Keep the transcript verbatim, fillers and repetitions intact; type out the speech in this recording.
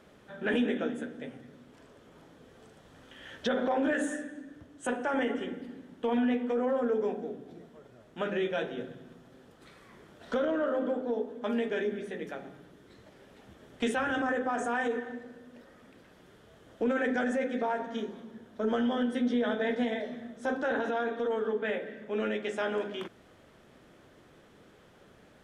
नहीं निकल सकते हैं। जब कांग्रेस सत्ता में थी तो हमने करोड़ों लोगों को मनरेगा दिया, करोड़ों लोगों को हमने गरीबी से निकाला। किसान हमारे पास आए, उन्होंने कर्जे की बात की और मनमोहन सिंह जी यहां बैठे हैं, सत्तर हजार करोड़ रुपए उन्होंने किसानों की